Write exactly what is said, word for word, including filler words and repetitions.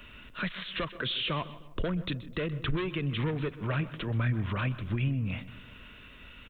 I struck a sharp-pointed dead twig and drove it right through my right wing.